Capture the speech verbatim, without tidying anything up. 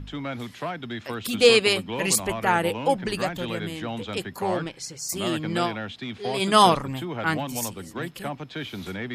chi deve rispettare obbligatoriamente e come se sì, no, le norme antisismiche.